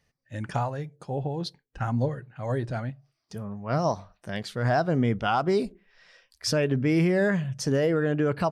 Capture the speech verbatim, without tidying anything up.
and colleague, co-host, Tom Lord. How are you, Tommy? Doing well. Thanks for having me, Bobby. Excited to be here. Today we're going to do a couple